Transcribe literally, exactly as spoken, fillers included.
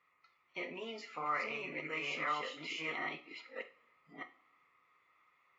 it means for a relationship to